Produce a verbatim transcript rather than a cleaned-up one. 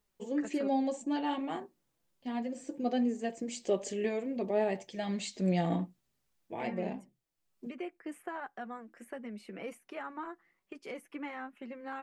Uzun film Katıl. olmasına rağmen kendini sıkmadan izletmişti, hatırlıyorum da bayağı etkilenmiştim ya. Vay be. Evet. Bir de kısa, aman kısa demişim, eski ama hiç eskimeyen filmler